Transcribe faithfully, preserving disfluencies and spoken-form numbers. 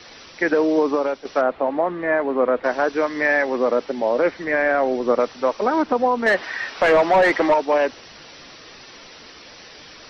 که در وزارت صحت عامه میایه، وزارت حج هم میایه، وزارت معارف میایه و وزارت داخله و تمام پیامایی که ما باید